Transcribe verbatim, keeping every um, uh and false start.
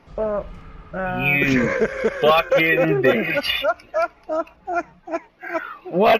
Uh, uh. You fucking bitch. What